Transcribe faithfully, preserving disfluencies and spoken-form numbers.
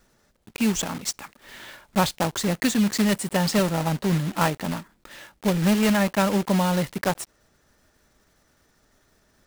kiusaamista. Vastauksia kysymyksiin etsitään seuraavan tunnin aikana. Puoli neljän aikaan Ulkomaanlehti katsoo.